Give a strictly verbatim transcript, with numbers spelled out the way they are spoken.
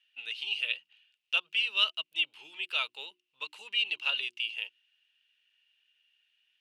नहीं है, तब भी वह अपनी भूमिका को बखूबी निभा लेती हैं।